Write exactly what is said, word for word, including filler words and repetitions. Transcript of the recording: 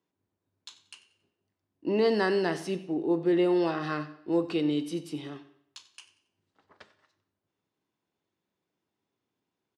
Nne na nna sipụ obere nwa ha nwoke n'etiti ha.